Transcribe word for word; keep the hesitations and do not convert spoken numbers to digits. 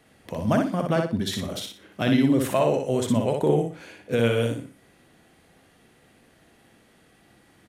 Aber manchmal bleibt ein bisschen was. Eine junge Frau aus Marokko, äh,